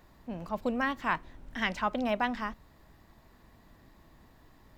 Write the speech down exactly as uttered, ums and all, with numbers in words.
ขอบคุณมากค่ะอาหารเช้าเป็นไงบ้างคะ